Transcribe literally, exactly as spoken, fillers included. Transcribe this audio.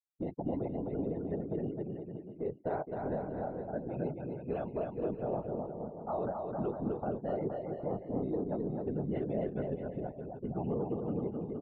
Está, gran, gran, gran trabajo. Ahora, ahora, lo que falta es construir el camino que nos lleve a esa.